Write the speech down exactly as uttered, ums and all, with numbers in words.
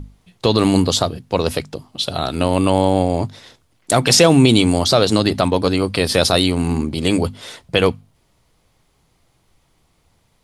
todo el mundo sabe por defecto. O sea, no, no, aunque sea un mínimo, ¿sabes? No, di- tampoco digo que seas ahí un bilingüe, pero